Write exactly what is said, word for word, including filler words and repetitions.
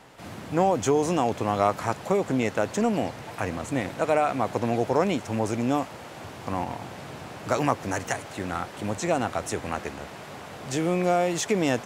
の上手な大人がかっこよく見えたっていうのもありますね。だからまあ子供心に友釣りのこのがうまくなりたいっていうような気持ちがなんか強くなってるんだ。自分が一生懸命や